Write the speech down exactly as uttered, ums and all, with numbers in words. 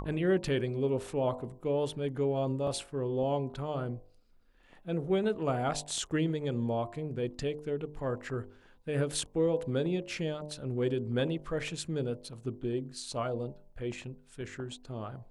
An irritating little flock of gulls may go on thus for a long time, and when at last, screaming and mocking, they take their departure, they have spoilt many a chance and wasted many precious minutes of the big, silent, patient fisher's time.